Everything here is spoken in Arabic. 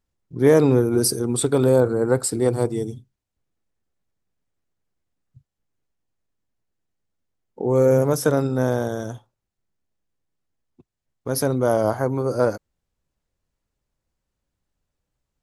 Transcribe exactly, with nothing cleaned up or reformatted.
اللي هي الم- الموسيقى اللي هي الرقص اللي هي الهادية دي. ومثلا آه، مثلا بحب